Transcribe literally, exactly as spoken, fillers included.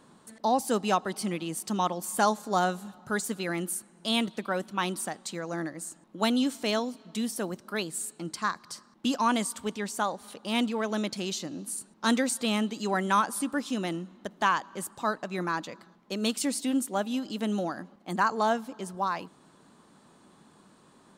also be opportunities to model self-love, perseverance, and the growth mindset to your learners. When you fail, do so with grace and tact. Be honest with yourself and your limitations. Understand that you are not superhuman, but that is part of your magic. It makes your students love you even more, and that love is why